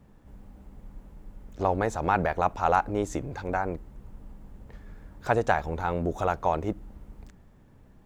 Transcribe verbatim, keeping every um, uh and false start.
เราไม่สามารถแบกรับภาระหนี้สินทางด้านค่าใช้จ่ายของทางบุคลากรที่